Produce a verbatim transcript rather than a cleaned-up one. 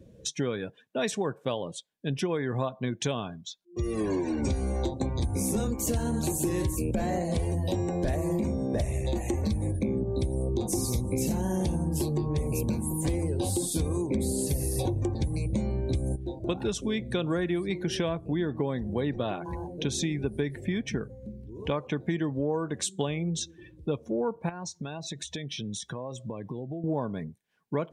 Australia. Nice work, fellas. Enjoy your hot new times. Sometimes it's bad, bad, bad. Sometimes it makes me feel so sad. But this week on Radio EcoShock, we are going way back to see the big future. Doctor Peter Ward explains the four past mass extinctions caused by global warming.